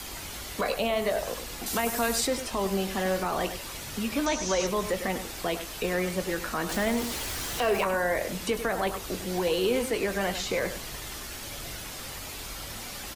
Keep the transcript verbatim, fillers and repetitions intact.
Right. And my coach just told me kind of about like, you can like label different like areas of your content. Oh, yeah. Or different like ways that you're going to share